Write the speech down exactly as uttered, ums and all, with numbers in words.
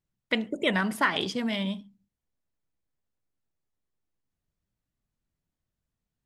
เป็นก๋วยเตี๋ยวน้ำใสใช่ไหม